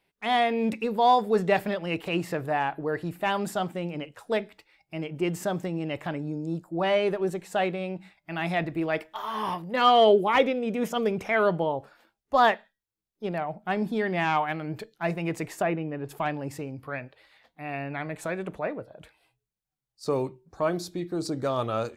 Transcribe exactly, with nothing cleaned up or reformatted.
And Evolve was definitely a case of that, where he found something and it clicked, and it did something in a kind of unique way that was exciting, and I had to be like, oh no, why didn't he do something terrible? But, you know, I'm here now, and I think it's exciting that it's finally seeing print, and I'm excited to play with it. So Prime Speakers Agana